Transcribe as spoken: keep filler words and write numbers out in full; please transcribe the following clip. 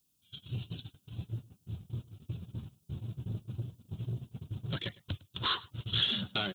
Okay. All right.